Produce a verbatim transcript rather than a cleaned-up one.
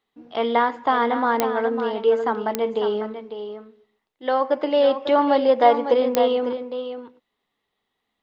എല്ലാ സ്ഥാനമാനങ്ങളും നേടിയ സമ്പന്നന്റെയും ലോകത്തിലെ ഏറ്റവും വലിയ ദരിദ്രന്റെയും